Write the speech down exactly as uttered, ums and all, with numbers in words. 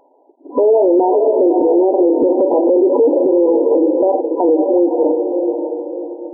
Puede además entrenar religioso católico y evangelizar a los muchos.